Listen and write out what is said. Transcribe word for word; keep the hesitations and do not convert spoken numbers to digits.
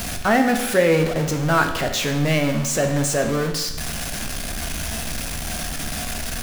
"I am afraid I did not catch your name," said Miss Edwards.